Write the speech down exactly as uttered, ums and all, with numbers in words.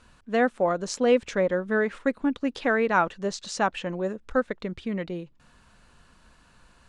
Therefore, the slave trader very frequently carried out this deception with perfect impunity.